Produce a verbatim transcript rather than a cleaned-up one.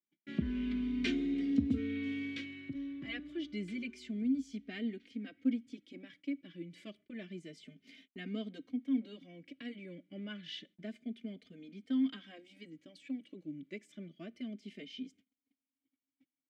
À l'approche des élections municipales, le climat politique est marqué par une forte polarisation. La mort de Quentin Derenque à Lyon, en marge d'affrontements entre militants, a ravivé des tensions entre groupes d'extrême droite et antifascistes.